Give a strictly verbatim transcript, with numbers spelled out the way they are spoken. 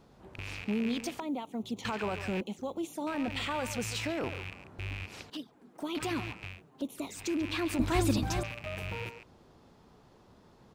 We need to find out from Kitagawa-kun if what we saw in the palace was true. Hey, quiet down. It's that student council president.